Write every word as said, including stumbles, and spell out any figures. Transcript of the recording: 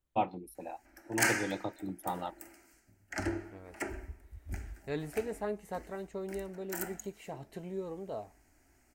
vardı mesela. Ona da böyle katılım sağlardı. Evet. Ya lisede sanki satranç oynayan böyle bir iki kişi hatırlıyorum da.